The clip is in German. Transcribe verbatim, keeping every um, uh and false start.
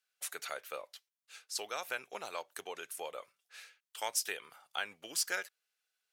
aufgeteilt wird. Sogar wenn unerlaubt gebuddelt wurde. Trotzdem, ein Bußgeld